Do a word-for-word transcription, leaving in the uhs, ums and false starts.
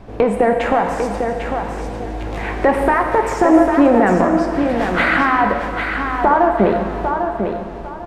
is their trust. Is their trust. The fact that some of you members had thought of me, thought of me,